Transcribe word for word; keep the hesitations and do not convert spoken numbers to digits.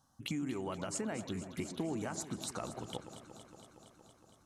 給料は出せないと言って人を安く使うこと。